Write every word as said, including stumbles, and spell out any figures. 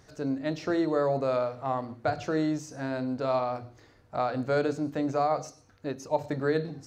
An entry where all the um, batteries and uh, uh, inverters and things are. It's, it's off the grid.